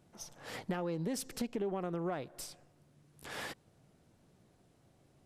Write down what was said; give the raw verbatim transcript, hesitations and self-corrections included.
Now in this particular one on the right,